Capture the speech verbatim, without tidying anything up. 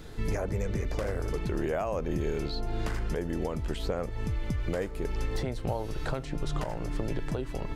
You gotta be an N B A player. But the reality is, maybe one percent make it. Teams from all over the country was calling for me to play for them.